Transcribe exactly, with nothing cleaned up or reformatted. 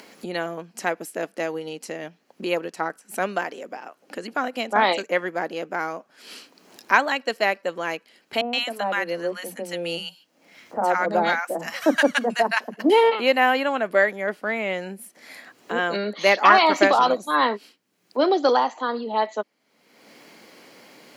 you know, type of stuff that we need to be able to talk to somebody about. Because you probably can't talk right. to everybody about. I like the fact of, like, paying somebody, somebody to listen, listen to me talk, talk about, about stuff. I, you know, you don't want to burden your friends um, that aren't I ask people all the time, when was the last time you had some